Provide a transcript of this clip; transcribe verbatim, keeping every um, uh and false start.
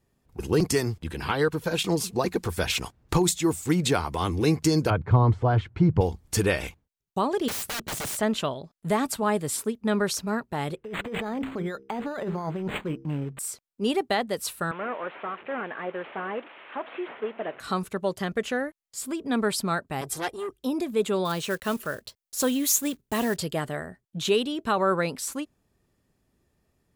With LinkedIn, you can hire professionals like a professional. Post your free job on linkedin dot com slash people today. Quality sleep is essential. That's why the Sleep Number Smart Bed is designed for your ever-evolving sleep needs. Need a bed that's firmer or softer on either side? Helps you sleep at a comfortable temperature? Sleep Number Smart Beds let you individualize your comfort, so you sleep better together. J D Power ranks Sleep